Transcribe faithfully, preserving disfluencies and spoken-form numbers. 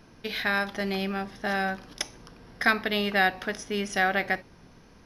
We have the name of the company that puts these out. I got